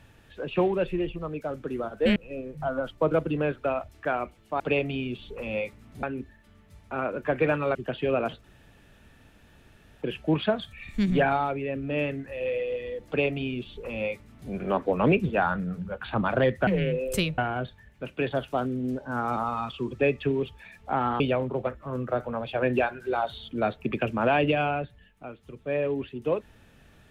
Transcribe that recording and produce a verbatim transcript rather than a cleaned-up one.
Això ho decideix una mica el privat, eh? eh els quatre primers de, que fa premis eh, van, eh, que queden a l'aplicació de les tres curses. Mm-hmm. Hi ha, evidentment, eh, premis eh, no econòmics, hi ha samarretes, mm, sí. eh, després es fan eh, sortejos, eh, hi ha un, un reconeixement, hi ha les, les típiques medalles, els trofeus i tot.